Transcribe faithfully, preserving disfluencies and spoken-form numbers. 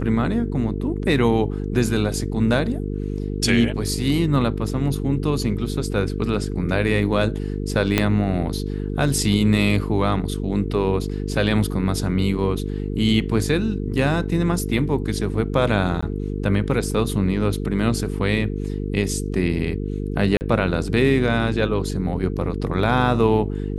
primaria como tú, pero desde la secundaria. Sí. Y pues sí, nos la pasamos juntos, incluso hasta después de la secundaria igual salíamos al cine, jugábamos juntos, salíamos con más amigos. Y pues él ya tiene más tiempo que se fue para también para Estados Unidos. Primero se fue este allá para Las Vegas, ya luego se movió para otro lado.